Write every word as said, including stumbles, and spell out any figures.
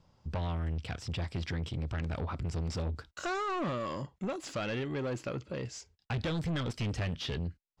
bar and Captain Jack is drinking. Apparently that all happens on Zog. Oh, that's fun. I didn't realise that was base. I don't think that was the intention.